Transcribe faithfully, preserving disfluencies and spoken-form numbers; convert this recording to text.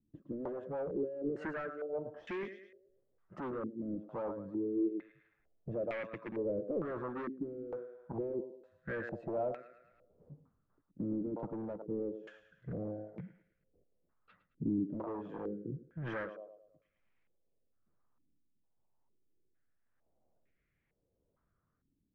Mas na, na cidade onde cresci, tinha mais colegas e já dava para comunidade. Talvez um dia que volte a esta cidade e volte a comunidade com eles. Uh, e talvez uh, já.